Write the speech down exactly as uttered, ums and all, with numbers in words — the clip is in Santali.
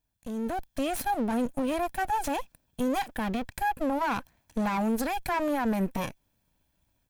ᱤᱧ ᱫᱚ ᱛᱤᱥ ᱦᱚᱸ ᱵᱟᱹᱧ ᱩᱭᱦᱟᱹᱨ ᱟᱠᱟᱫᱟ ᱡᱮ ᱤᱧᱟᱹᱜ ᱠᱨᱮᱰᱤᱴ ᱠᱟᱨᱰ ᱱᱚᱣᱟ ᱞᱟᱣᱩᱧᱡ ᱨᱮᱭ ᱠᱟᱹᱢᱤᱭᱟ ᱢᱮᱱᱛᱮ ᱾